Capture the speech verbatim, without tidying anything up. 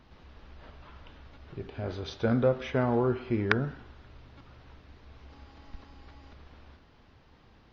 It has a stand-up shower here.